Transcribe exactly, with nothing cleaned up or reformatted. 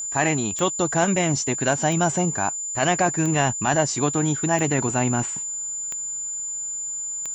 彼にちょっと勘弁してくださいませんか。田中君がまだ仕事に不慣れでございます。